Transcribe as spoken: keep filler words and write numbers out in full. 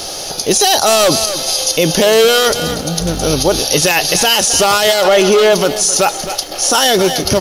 Is that uh Imperator? What is that? Is that Saya right here? But Saya can